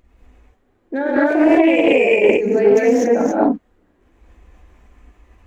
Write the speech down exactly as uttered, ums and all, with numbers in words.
No, no, no, no, no, no, no, no, no, no.